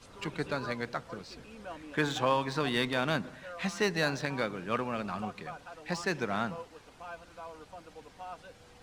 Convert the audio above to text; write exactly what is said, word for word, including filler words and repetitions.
좋겠다는 생각이 딱 들었어요. 그래서 저기서 얘기하는 헤세드에 대한 생각을 여러분하고 나눌게요. 헤세드란